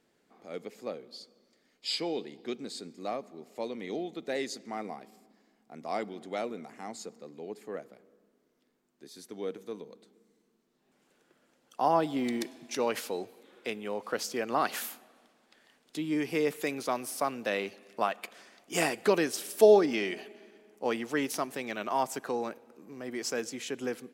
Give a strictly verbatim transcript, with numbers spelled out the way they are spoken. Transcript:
overflows. Surely goodness and love will follow me all the days of my life, and I will dwell in the house of the Lord forever. This is the word of the Lord. Are you joyful in your Christian life? Do you hear things on Sunday like, yeah, God is for you? Or you read something in an article, maybe it says you should live